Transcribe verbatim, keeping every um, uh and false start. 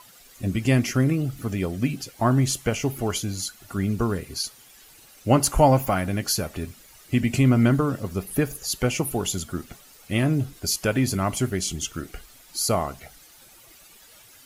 and began training for the elite Army Special Forces Green Berets. Once qualified and accepted, he became a member of the fifth Special Forces Group and the Studies and Observations Group, S O G.